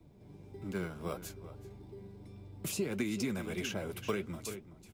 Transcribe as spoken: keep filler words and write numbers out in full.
Да вот. Все до единого решают прыгнуть.